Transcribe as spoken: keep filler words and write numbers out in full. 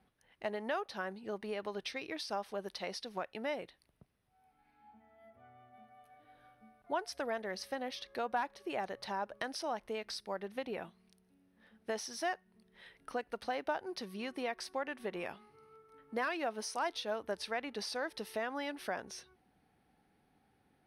and in no time you'll be able to treat yourself with a taste of what you made. Once the render is finished, go back to the Edit tab and select the exported video. This is it. Click the play button to view the exported video. Now you have a slideshow that's ready to serve to family and friends.